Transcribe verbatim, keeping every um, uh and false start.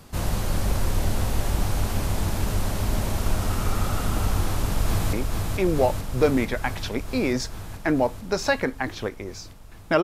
in what the meter actually is and what the second actually is. Now